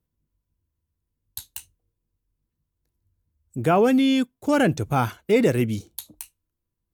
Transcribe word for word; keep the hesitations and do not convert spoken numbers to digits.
Ga wani koren tufa ɗaya da rabi.